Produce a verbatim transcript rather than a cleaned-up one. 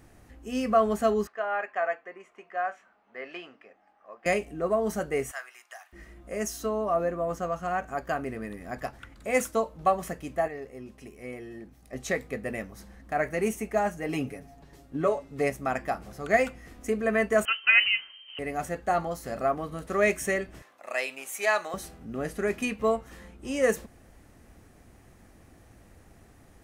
Y vamos a buscar características de LinkedIn, ¿ok? Lo vamos a deshabilitar. Eso, a ver, vamos a bajar acá, miren, miren, acá. Esto vamos a quitar el, el, el, el check que tenemos. Características de LinkedIn. Lo desmarcamos, ¿ok? Simplemente miren, aceptamos, cerramos nuestro Excel, reiniciamos nuestro equipo y después